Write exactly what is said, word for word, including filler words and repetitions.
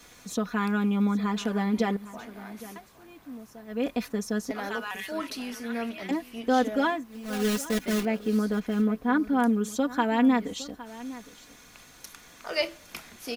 سخنرانی و منحل شدن جلسات مصاحبه اختصاصی دادگاه از بیماری استعفای وکیل مدافع متهم تا امروز صبح خبر نداشته.